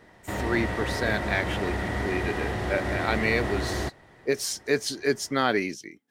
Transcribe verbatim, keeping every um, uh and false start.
three percent actually completed it. I mean, it was, it's, it's, it's not easy.